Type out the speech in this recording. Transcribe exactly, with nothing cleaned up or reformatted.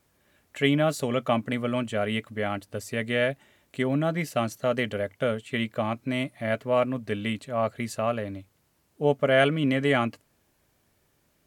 ਟਰੀਨਾ solar company ਵੱਲੋਂ ਜਾਰੀ ਇੱਕ ਬਿਆਨ 'ਚ ਦੱਸਿਆ ਗਿਆ ਹੈ ਕਿ ਉਹਨਾਂ ਦੀ ਸੰਸਥਾ ਦੇ ਡਾਇਰੈਕਟਰ ਸ਼੍ਰੀ ਕਾਂਤ ਨੇ ਐਤਵਾਰ ਨੂੰ ਦਿੱਲੀ 'ਚ ਆਖਰੀ ਸਾਹ ਲਏ ਨੇ। ਉਹ ਅਪ੍ਰੈਲ ਮਹੀਨੇ ਦੇ ਅੰਤ